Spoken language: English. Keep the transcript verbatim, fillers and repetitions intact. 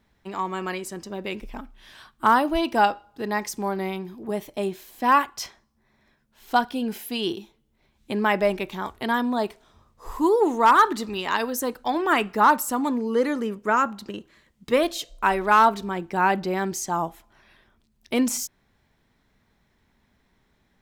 all my money sent to my bank account. I wake up the next morning with a fat fucking fee in my bank account. And I'm like, who robbed me? I was like, oh my God, someone literally robbed me. Bitch, I robbed my goddamn self. And